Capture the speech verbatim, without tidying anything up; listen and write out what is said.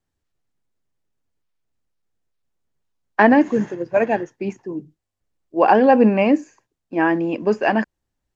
انا كنت بتفرج على سبيس تون، واغلب الناس، يعني بص انا